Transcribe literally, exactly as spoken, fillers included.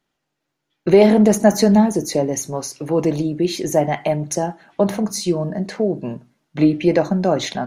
Während des Nationalsozialismus wurde Liebig seiner Ämter und Funktionen enthoben, blieb jedoch in Deutschland.